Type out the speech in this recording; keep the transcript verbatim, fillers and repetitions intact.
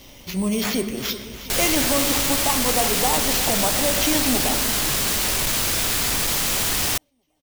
Os municípios, eles vão disputar modalidades como atletismo,